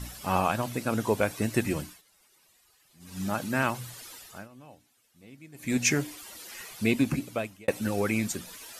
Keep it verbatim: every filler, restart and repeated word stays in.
Uh, I don't think I'm going to go back to interviewing. Not now. I don't know. Maybe in the future. Maybe if I get an audience of